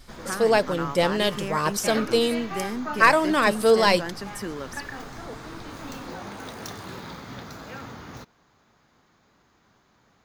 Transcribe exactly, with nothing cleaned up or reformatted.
I feel like when Demna drops something, I don't know, I feel like